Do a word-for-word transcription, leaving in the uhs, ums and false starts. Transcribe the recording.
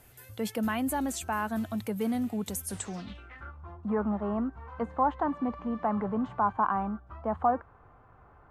durch gemeinsames Sparen und Gewinnen Gutes zu tun. Jürgen Rehm ist Vorstandsmitglied beim Gewinnsparverein der Volks